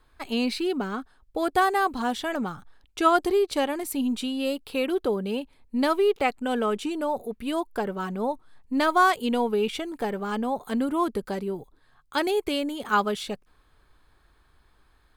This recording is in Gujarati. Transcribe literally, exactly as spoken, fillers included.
એંશીમાં પોતાના ભાષણમાં ચૌધરી ચરણસિંહજીએ ખેડૂતોને નવી ટેકનોલોજીનો ઉપયોગ કરવાનો, નવા ઇનોવેશન કરવાનો અનુરોધ કર્યો અને તેની આવશ્યકતા